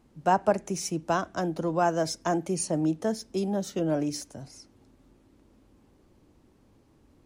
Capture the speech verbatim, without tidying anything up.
Va participar en trobades antisemites i nacionalistes.